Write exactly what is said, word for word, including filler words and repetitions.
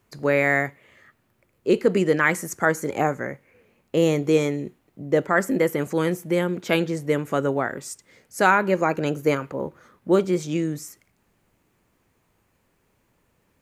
where it could be the nicest person ever, and then the person that's influenced them changes them for the worst. So I'll give like an example. We'll just use